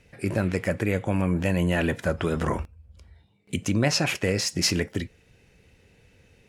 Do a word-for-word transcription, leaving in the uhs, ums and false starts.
ήταν δεκατρία κόμμα μηδέν εννιά λεπτά του ευρώ. Οι τιμές αυτές της ηλεκτρικής